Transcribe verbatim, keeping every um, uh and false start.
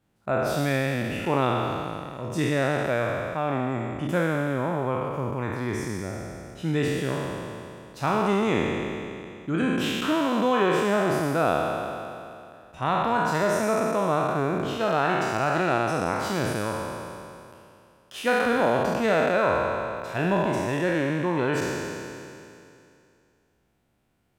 아침에 피곤하 어찌해야 할까요? 하는 비타민 영어 보내드리겠습니다. 힘내십시오. 장우진님, 요즘 키 큰 운동을 열심히 하고 있습니다. 방학 동안 제가 생각했던 만큼 키가 많이 자라지는 않아서 낙심했어요. 키가 크면 어떻게 해야 할까요? 잘 먹기, 잘 자기, 운동 열심히